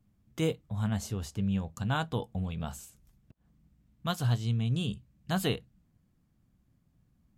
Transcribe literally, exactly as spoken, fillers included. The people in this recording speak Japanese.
でお話をしてみようかなと思います。まずはじめに、なぜ